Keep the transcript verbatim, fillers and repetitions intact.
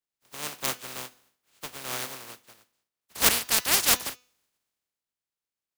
করার জন্য সবিনয় অনুরোধ জানাচ্ছি।